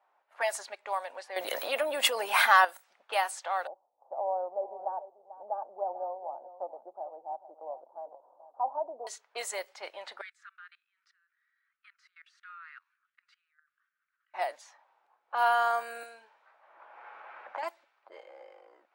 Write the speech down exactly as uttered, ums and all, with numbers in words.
Frances McDormand was there. You don't usually have guest artists, or maybe not not well-known ones, so that you probably have people all the time. How hard it is, is it to integrate somebody into into your style, into your heads? Um, that uh,